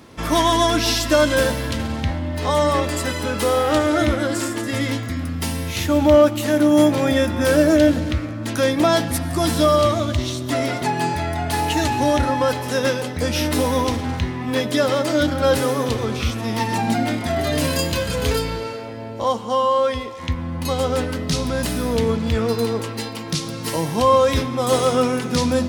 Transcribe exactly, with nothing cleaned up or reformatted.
کشتن عاطفه بستی، شما که روی دل قیمت گذاشتی، که حرمت عشقو نگر نداشتی. آهای مردم دنیا، آهای مردم